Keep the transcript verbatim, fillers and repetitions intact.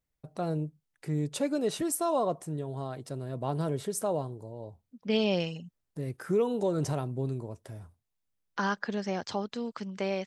약간 그 최근에 실사화 같은 영화 있잖아요. 만화를 실사화한 거. 네. 네, 그런 거는 잘 안 보는 것 같아요. 아, 그러세요. 저도 근데